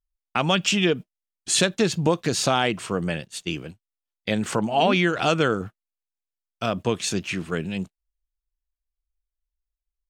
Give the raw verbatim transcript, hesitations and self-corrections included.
I want you to set this book aside for a minute, Stephen. And from all your other uh, books that you've written, and